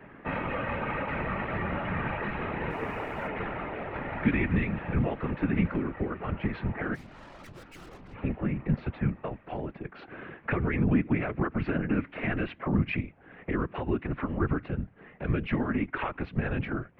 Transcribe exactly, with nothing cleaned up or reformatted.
Good evening, and welcome to the Hinckley Report on Jason Perry. Hinckley Institute of Politics. Covering the week, we have Representative Candice Perucci, a Republican from Riverton, and Majority Caucus Manager